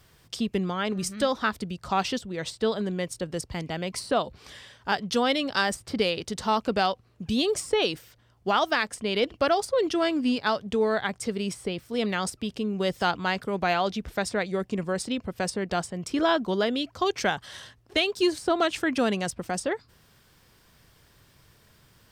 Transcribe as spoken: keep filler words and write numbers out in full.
keep in mind. We mm-hmm. still have to be cautious. We are still in the midst of this pandemic. So uh, joining us today to talk about being safe while vaccinated, but also enjoying the outdoor activities safely. I'm now speaking with uh, microbiology professor at York University, Professor Dasantila Golemi-Kotra. Thank you so much for joining us, Professor.